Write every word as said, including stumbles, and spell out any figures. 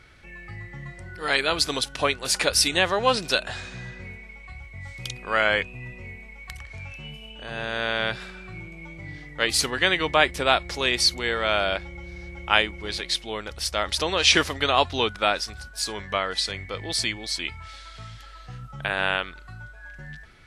Right, that was the most pointless cutscene ever, wasn't it? Right. Uh, right, so we're going to go back to that place where uh, I was exploring at the start. I'm still not sure if I'm going to upload that, it's so embarrassing, but we'll see, we'll see. Um...